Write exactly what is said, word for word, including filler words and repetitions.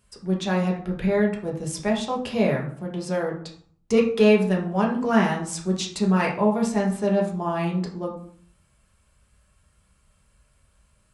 which I had prepared with especial care for dessert. Dick gave them one glance, which to my oversensitive mind looked